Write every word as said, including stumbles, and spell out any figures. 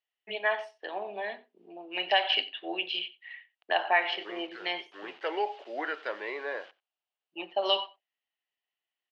Determinação, né? Muita atitude da parte muita, dele, né? Muita loucura também, né? Muita loucura.